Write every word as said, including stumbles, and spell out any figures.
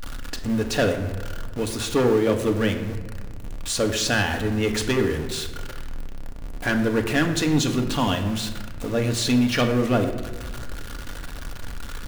in the telling was the story of the ring, so sad in the experience, and the recountings of the times that they had seen each other of late.